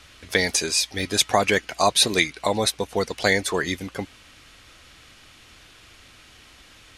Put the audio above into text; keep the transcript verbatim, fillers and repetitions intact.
advances made this project obsolete almost before the plans were even completed.